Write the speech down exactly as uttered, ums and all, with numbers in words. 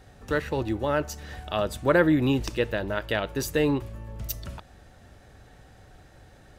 threshold you want. Uh, it's whatever you need to get that knockout. This thing,